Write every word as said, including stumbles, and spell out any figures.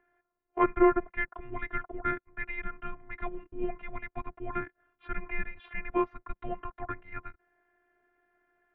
அன்றாடம் கேட்கும் ஒலிகள் கூட திடீரென்று மிகவும் ஓங்கி ஒலிப்பது போல சிருங்கேரி ஸ்ரீனிவாசுக்கு தோன்றத் தொடங்கியது.